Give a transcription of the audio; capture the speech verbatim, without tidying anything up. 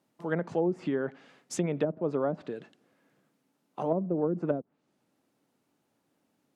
We're going to close here singing Death Was Arrested. I love the words of that